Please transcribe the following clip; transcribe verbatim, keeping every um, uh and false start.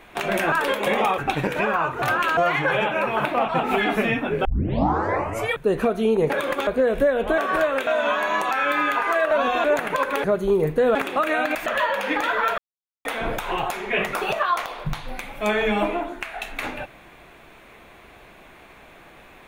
很好，很好，决心很大。对，靠近一点。对了，对了，对了，对了，对了，对了，靠近一点。对了 ，OK OK。好，你好。哎呀。